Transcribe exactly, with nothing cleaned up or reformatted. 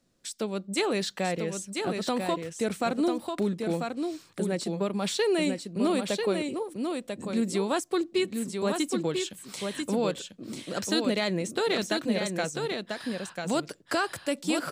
что вот делаешь кариес, вот делаешь а потом кариес, хоп, перфорнул, а хоп, пульпу. перфорнул пульпу. Значит, бормашиной, Значит, бор ну, и такой, ну, ну и такой. Люди, ну, у вас пульпит, люди, платите у вас больше. Платите вот. больше. Абсолютно вот. реальная история, Абсолютно так мне рассказывали. история, так мне рассказывали. Вот как таких